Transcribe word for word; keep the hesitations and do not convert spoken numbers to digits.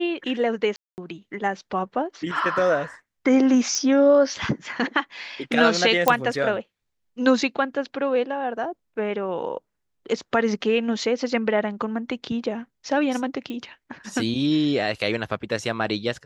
y las descubrí. Las papas, ¿Viste todas? deliciosas. Y cada No una sé tiene su cuántas función. probé. No sé cuántas probé, la verdad, pero es, parece que, no sé, se sembrarán con mantequilla. Sabían a mantequilla. Sí, ah, es que hay unas papitas así amarillas